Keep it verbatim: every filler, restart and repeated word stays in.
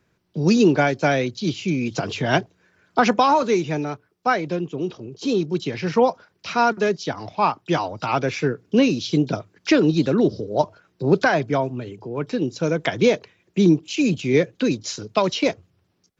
不应该再继续掌权。二十八号这一天呢，拜登总统进一步解释说，他的讲话表达的是内心的正义的怒火，不代表美国政策的改变，并拒绝对此道歉。